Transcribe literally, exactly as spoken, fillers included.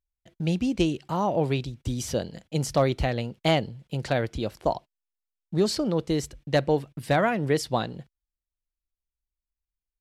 maybe they are already decent in storytelling and in clarity of thought. We also noticed that both Vera and Rizwan